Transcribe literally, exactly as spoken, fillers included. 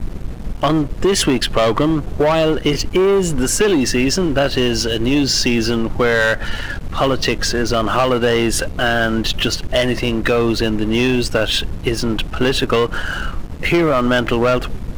On this week's programme, while it is the silly season, that is a news season where politics is on holidays and just anything goes in the news that isn't political, here on Mental Wealth